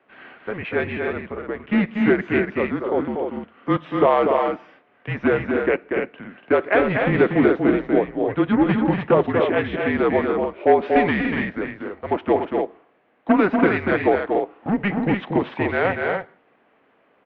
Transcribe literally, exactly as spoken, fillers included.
nemișeni meg kétszer kétszázöt adott ötszáz tizenkettő. Tehát ennyiféle fileszterik van, mint hogy Rudi Kustából is ennyiféle van, ha színét nézem. Na most a koleszterinnek a Rubik-Kuszkos színe,